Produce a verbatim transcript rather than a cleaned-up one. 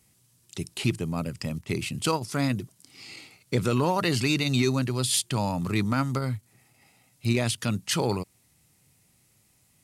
to keep them out of temptation. So, friend, if the Lord is leading you into a storm, remember He has control